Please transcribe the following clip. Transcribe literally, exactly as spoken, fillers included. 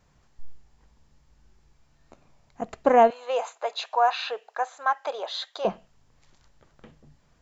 отправь весточку ошибка смотрешки